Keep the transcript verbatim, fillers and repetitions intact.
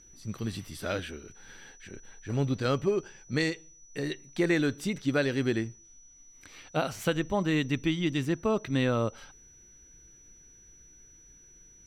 Synchronicity, ça, je, je, je m'en doutais un peu, mais euh, quel est le titre qui va les révéler ? Ah, ça dépend des, des pays et des époques, mais... Euh...